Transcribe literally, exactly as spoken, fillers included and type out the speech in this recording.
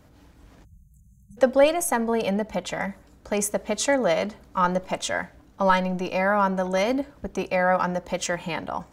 The blade assembly in the pitcher, place the pitcher lid on the pitcher, aligning the arrow on the lid with the arrow on the pitcher handle.